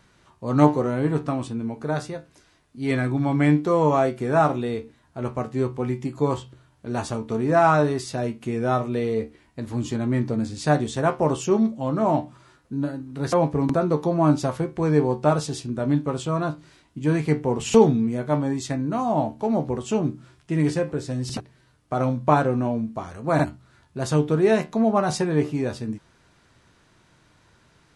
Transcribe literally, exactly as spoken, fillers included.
o no coronavirus, estamos en democracia y en algún momento hay que darle a los partidos políticos las autoridades, hay que darle el funcionamiento necesario. ¿Será por Zoom o no? Estamos preguntando cómo ANSAFE puede votar sesenta mil personas y yo dije por Zoom y acá me dicen no, ¿cómo por Zoom? Tiene que ser presencial para un paro, no un paro. Bueno, las autoridades, ¿cómo van a ser elegidas en